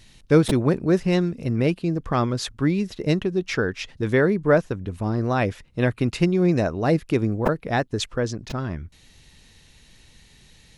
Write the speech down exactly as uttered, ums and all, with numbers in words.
Those who went with him in making the promise breathed into the church the very breath of divine life and are continuing that life-giving work at this present time.